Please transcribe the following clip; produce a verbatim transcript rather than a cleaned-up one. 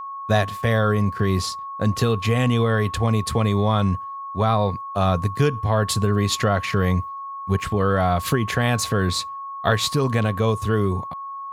that fare increase until January twenty twenty-one, while uh, the good parts of the restructuring, which were uh, free transfers, are still going to go through.